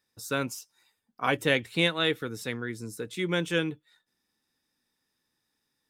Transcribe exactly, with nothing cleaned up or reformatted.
sense. I tagged Cantlay for the same reasons that you mentioned.